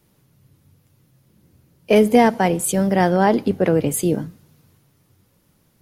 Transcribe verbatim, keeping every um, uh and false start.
Es de aparición gradual y progresiva.